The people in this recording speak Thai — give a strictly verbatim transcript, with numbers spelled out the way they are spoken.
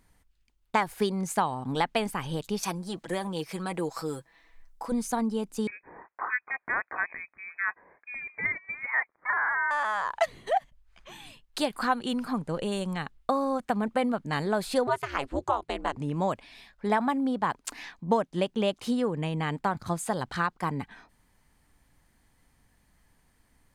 แต่ฟินสองและเป็นสาเหตุที่ฉันหยิบเรื่องนี้ขึ้นมาดูคือคุณซอนเยจีเกลียดความอินของตัวเองอ่ะเออแต่มันเป็นแบบนั้นเราเชื่อว่าสหายผู้กองเป็นแบบนี้หมดแล้วมันมีแบบบทเล็กๆที่อยู่ในนั้นตอนเขาสารภาพกันน่ะ